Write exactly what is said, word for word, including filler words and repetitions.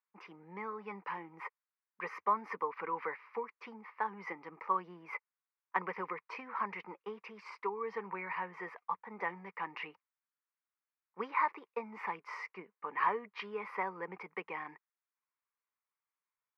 twenty million pounds, responsible for over fourteen thousand employees, and with over two hundred eighty stores and warehouses up and down the country. We have the inside scoop on how G S L Limited began.